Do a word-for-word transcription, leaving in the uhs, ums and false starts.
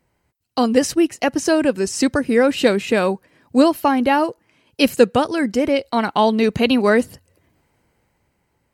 On this week's episode of the Superhero Show Show, we'll find out if the butler did it on an all-new Pennyworth,